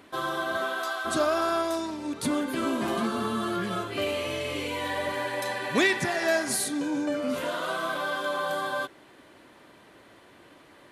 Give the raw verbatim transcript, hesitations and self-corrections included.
Mwite Yesu.